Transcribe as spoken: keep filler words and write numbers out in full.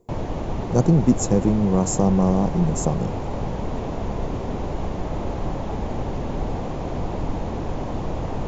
Nothing beats having Ras Malai in the summer.